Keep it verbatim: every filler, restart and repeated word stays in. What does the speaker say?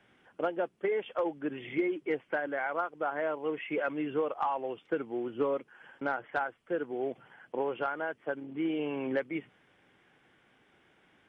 ڕەنگە پێش ئەو گرژەی ئێستا لە عێراقدا هەیە ڕەوشی ئەمنی زۆر ئاڵۆزتر بوو، زۆر ناسازتر بوو، ڕۆژانە چەندین لە بیست